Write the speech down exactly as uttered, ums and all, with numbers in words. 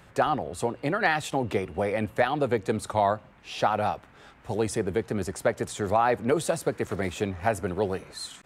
McDonald's on International Gateway and found the victim's car shot up. Police say the victim is expected to survive. No suspect information has been released.